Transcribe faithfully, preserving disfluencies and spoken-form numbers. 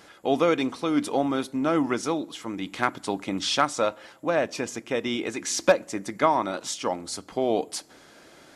although it includes almost no results from the capital Kinshasa, where Tshisekedi is expected to garner strong support.